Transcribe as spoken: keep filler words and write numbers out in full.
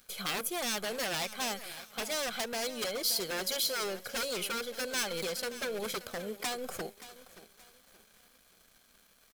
条件啊等等来看，好像还蛮原始的，就是可以说是跟那里野生动物是同甘苦。